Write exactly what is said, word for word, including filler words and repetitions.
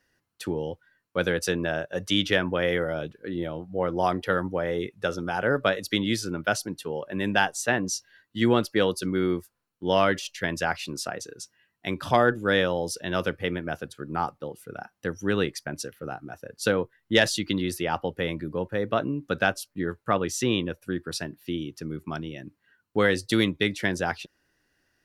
tool, whether it's in a, a degen way or a, you know, more long-term way, doesn't matter, but it's being used as an investment tool. And in that sense, you want to be able to move large transaction sizes, and card rails and other payment methods were not built for that. They're really expensive for that method. So yes, you can use the Apple Pay and Google Pay button, but that's, you're probably seeing a three percent fee to move money in. Whereas doing big transactions